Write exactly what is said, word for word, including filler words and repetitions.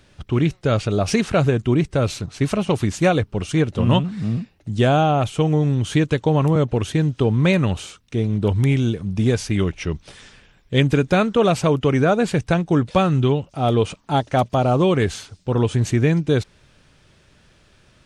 turistas, las cifras de turistas, cifras oficiales, por cierto, ¿no? Uh-huh. Ya son un siete coma nueve por ciento menos que en dos mil dieciocho. Entre tanto, las autoridades están culpando a los acaparadores por los incidentes